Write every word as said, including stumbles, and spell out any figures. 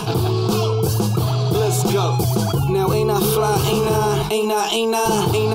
Let's go. Now ain't I fly, ain't I, ain't I, ain't I, ain't I.